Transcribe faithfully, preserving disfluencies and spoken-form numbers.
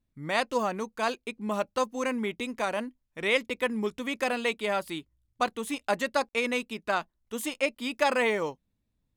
ਮੈਂ ਤੁਹਾਨੂੰ ਕੱਲ੍ਹ ਇੱਕ ਮਹੱਤਵਪੂਰਨ ਮੀਟਿੰਗ ਕਾਰਨ ਰੇਲ ਟਿਕਟ ਮੁਲਤਵੀ ਕਰਨ ਲਈ ਕਿਹਾ ਸੀ ਪਰ ਤੁਸੀਂ ਅਜੇ ਤੱਕ ਇਹ ਨਹੀਂ ਕੀਤਾ, ਤੁਸੀਂ ਇਹ ਕੀ ਕਰ ਰਹੇ ਹੋ?